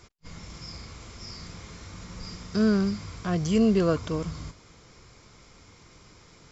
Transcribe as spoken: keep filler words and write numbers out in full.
м один беллатор